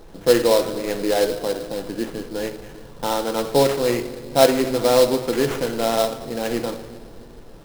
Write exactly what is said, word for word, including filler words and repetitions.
three guys in the N B A that play the same position as me. Um, and unfortunately, Paddy isn't available for this, and uh, you know he's un-